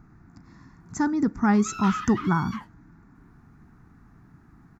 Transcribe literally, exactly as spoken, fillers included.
Tell me the price of dhokla.